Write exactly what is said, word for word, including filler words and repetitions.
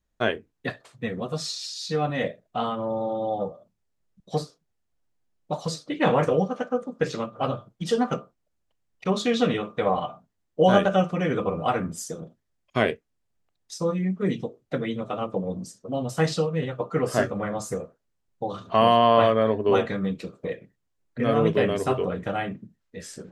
はい。いや、ね、私はね、あのー個まあ、個人的には割と大型から取ってしまった。あの、一応なんか、教習所によっては、大はい。型から取れるところもあるんですよ。はい。そういう風に取ってもいいのかなと思うんですけど、まあまあ最初はね、やっぱ苦労するとはい。思いますよ。大型のバああ、イク、なるほど。バイクの免許って。車みたなるほど、いにさっとはなるほど。いかないんですよ